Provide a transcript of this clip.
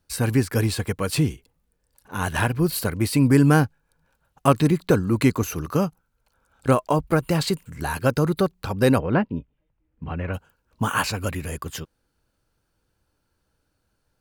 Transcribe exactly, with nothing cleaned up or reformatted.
Service गरिसकेपछि आधारभूत servicing बिलमा अतिरिक्त लुकेको शुल्क र अप्रत्याशित लागतहरू त थप्दैन होला नि भनेर म आशा गरिरहेको छु।